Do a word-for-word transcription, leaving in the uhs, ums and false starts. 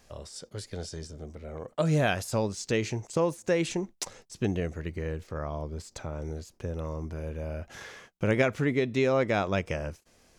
else? I was going to say something, but I don't. Oh, yeah. I sold the station. Sold the station. It's been doing pretty good for all this time that it's been on. But, uh, but I got a pretty good deal. I got like a